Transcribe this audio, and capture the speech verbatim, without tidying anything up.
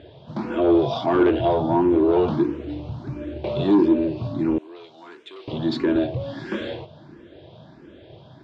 how hard and how long the road is, and you know really what it took. You just gotta